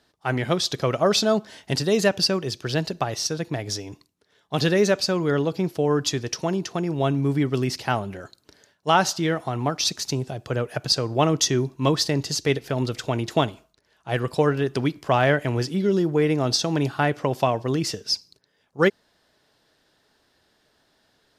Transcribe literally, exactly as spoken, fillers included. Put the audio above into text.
I'm your host, Dakota Arsenault, and today's episode is presented by Aesthetic Magazine. On today's episode, we are looking forward to the twenty twenty-one movie release calendar. Last year, on March sixteenth, I put out episode one oh two, Most Anticipated Films of twenty twenty. I had recorded it the week prior and was eagerly waiting on so many high-profile releases. Right